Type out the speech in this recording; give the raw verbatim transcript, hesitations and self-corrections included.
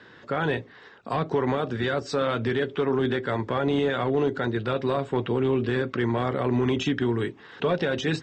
Cane a curmat viața directorului de campanie a unui candidat la fotoliul de primar al municipiului. Toate acestea